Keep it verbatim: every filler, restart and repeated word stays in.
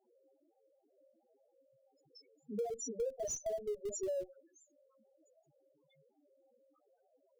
Я тебе поставлю узелок.